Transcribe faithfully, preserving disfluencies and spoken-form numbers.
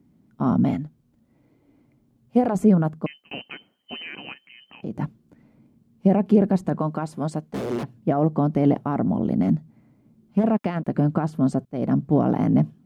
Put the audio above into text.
Aamen. Herra siunatko teitä. Herra kirkastakoon kasvonsa teille ja olkoon teille armollinen. Herra kääntäköön kasvonsa teidän puoleenne